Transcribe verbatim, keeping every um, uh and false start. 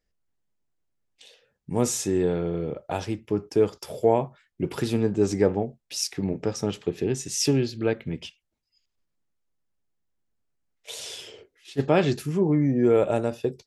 Moi, c'est euh, Harry Potter trois, Le prisonnier d'Azkaban, puisque mon personnage préféré, c'est Sirius Black, mec. Je sais pas, j'ai toujours eu euh, un affect